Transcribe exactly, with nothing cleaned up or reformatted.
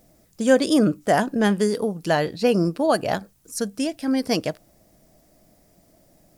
Det gör det inte, men vi odlar regnbåge. Så det kan man ju tänka på.